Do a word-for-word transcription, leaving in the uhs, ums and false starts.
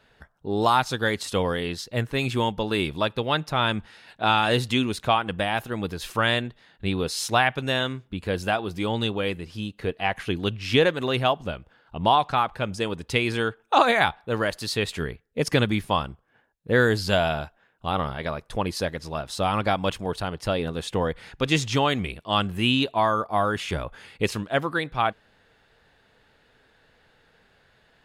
Lots of great stories and things you won't believe. Like the one time uh, this dude was caught in a bathroom with his friend, and he was slapping them because that was the only way that he could actually legitimately help them. A mall cop comes in with a taser. Oh, yeah, the rest is history. It's going to be fun. There's, uh, I don't know, I got like twenty seconds left, so I don't got much more time to tell you another story. But just join me on The R R Show. It's from Evergreen Pod.